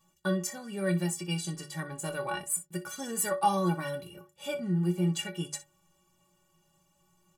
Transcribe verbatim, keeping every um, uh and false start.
Until your investigation determines otherwise, the clues are all around you, hidden within tricky... T-